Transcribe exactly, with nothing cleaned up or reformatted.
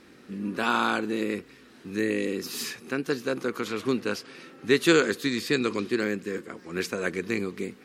dar, de, de tantas y tantas cosas juntas. De hecho, estoy diciendo continuamente, con esta edad que tengo, que